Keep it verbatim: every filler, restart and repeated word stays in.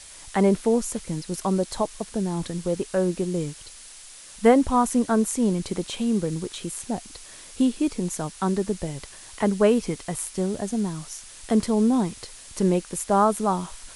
and in four seconds was on the top of the mountain where the ogre lived. Then, passing unseen into the chamber in which he slept, he hid himself under the bed, and waited as still as a mouse, until night, to make the stars laugh,